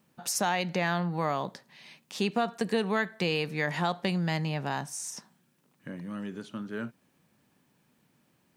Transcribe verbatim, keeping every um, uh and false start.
upside down world. Keep up the good work, Dave. You're helping many of us. Here, you want to read this one too?